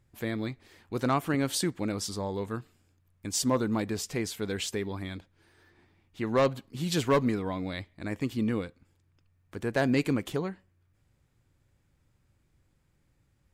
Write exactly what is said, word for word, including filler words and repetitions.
family with an offering of soup when it was all over, and smothered my distaste for their stable hand. He rubbed, he just rubbed me the wrong way, and I think he knew it. But did that make him a killer?